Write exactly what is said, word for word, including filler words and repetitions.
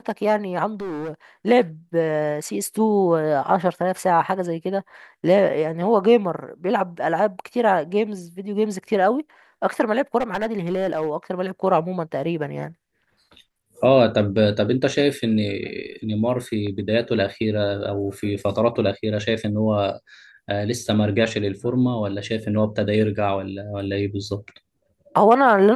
حضرتك يعني عنده لاب سي اس اتنين عشر تلاف ساعة حاجة زي كده. لا يعني هو جيمر بيلعب ألعاب كتيرة، جيمز فيديو جيمز كتير قوي، أكتر ما لعب كورة مع نادي الهلال أو أكتر ما لعب كورة عموما تقريبا يعني. اه طب طب انت شايف ان نيمار في بداياته الاخيره او في فتراته الاخيره، شايف ان هو آه لسه ما رجعش للفورمه، ولا شايف ان هو ابتدى يرجع، ولا ولا ايه بالظبط؟ هو أنا اللي